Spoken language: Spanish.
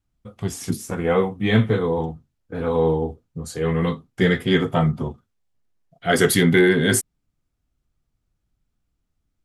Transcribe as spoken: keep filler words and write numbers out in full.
Pues estaría bien, pero, pero no sé, uno no tiene que ir tanto, a excepción de